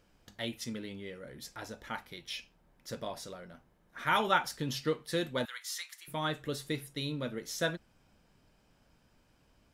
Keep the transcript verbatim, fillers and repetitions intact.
eighty million euros as a package to Barcelona. How that's constructed, whether it's sixty-five plus fifteen, whether it's seventy,